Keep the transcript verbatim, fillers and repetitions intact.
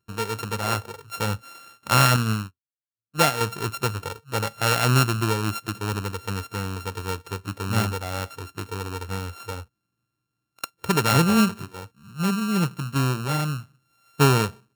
It's a bit, it's a bit awkward. So, um, yeah, it's, it's difficult. But I, I need to do at least speak a little bit of Finnish during this episode so people know that I actually speak a little bit of Finnish. So, put it out there, people. Maybe we have to do one full